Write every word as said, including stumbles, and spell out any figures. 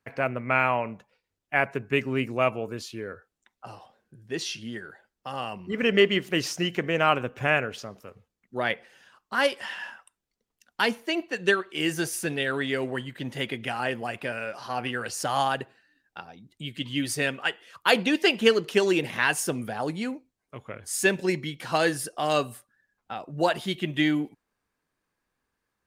on the mound at the big league level this year? Oh, this year. Um, Even if maybe if they sneak him in out of the pen or something. Right. I I think that there is a scenario where you can take a guy like a Javier Assad. Uh, you could use him. I, I do think Caleb Killian has some value. Okay. Simply because of uh, what he can do